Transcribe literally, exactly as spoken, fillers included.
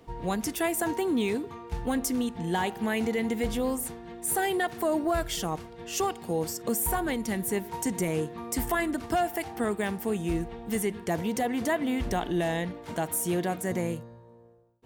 Want to try something new? Want to meet like-minded individuals? Sign up for a workshop, short course or summer intensive today. To find the perfect program for you, visit w w w dot learn dot co dot z a.